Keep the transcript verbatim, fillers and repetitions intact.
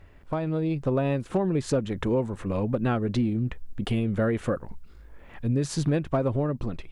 Finally, the lands formerly subject to overflow, but now redeemed, became very fertile. And this is meant by the Horn of Plenty.